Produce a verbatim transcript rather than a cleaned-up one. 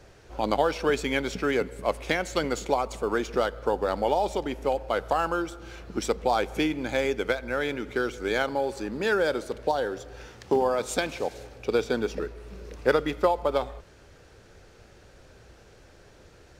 on the horse racing industry of, of cancelling the slots for racetrack program will also be felt by farmers who supply feed and hay, the veterinarian who cares for the animals, the myriad of suppliers who are essential to this industry. It will be felt by the